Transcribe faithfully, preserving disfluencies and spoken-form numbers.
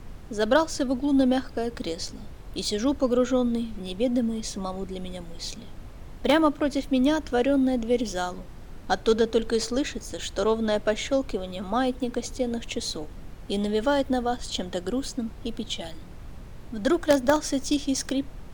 Забрался в углу на мягкое кресло и сижу погруженный в неведомые самому для меня мысли. Прямо против меня отворенная дверь в залу. Оттуда только и слышится, что ровное пощелкивание маятника стенных часов и навевает на вас чем-то грустным и печальным. Вдруг раздался тихий скрип